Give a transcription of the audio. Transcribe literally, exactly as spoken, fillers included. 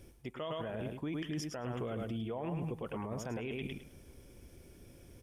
The crocodile quickly sprang toward the young hippopotamus and ate it.